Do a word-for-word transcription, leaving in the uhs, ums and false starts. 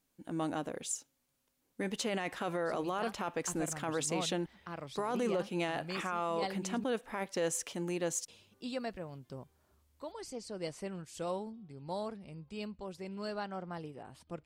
among others. Rinpoche and I cover a lot of topics in this conversation, broadly looking at how contemplative practice can lead us. Y yo me pregunto, ¿cómo es eso de hacer un show de humor en tiempos de nueva normalidad? Porque